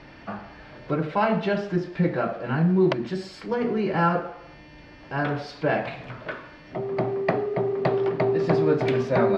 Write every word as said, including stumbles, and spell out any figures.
But if I adjust this pickup and I move it just slightly out, out of spec, this is what it's going to sound like.